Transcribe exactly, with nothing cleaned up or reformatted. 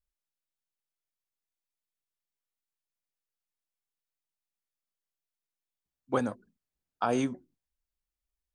Bueno, ahí